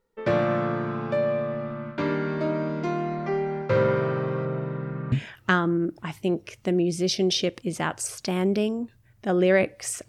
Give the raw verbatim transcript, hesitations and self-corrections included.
Um, I think the musicianship is outstanding. The lyrics